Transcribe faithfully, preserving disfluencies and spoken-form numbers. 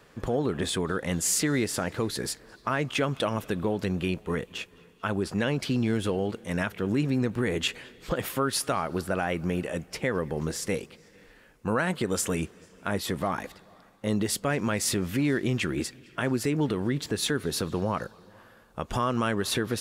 bipolar disorder and serious psychosis, I jumped off the Golden Gate Bridge. I was nineteen years old, and after leaving the bridge, my first thought was that I had made a terrible mistake. Miraculously, I survived, and despite my severe injuries, I was able to reach the surface of the water. Upon my resurfacing,